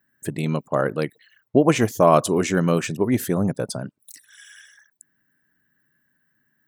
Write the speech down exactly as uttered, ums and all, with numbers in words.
Vadim apart. Like, what was your thoughts? What was your emotions? What were you feeling at that time?